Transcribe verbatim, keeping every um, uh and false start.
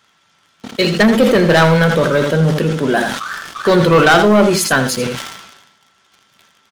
El tanque tendrá una torreta no tripulada, controlado a distancia.